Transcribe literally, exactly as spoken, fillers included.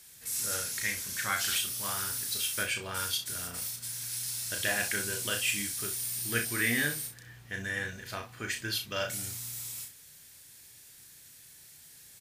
Uh, came from Tractor Supply. It's a specialized uh, adapter that lets you put liquid in, and then if I push this button,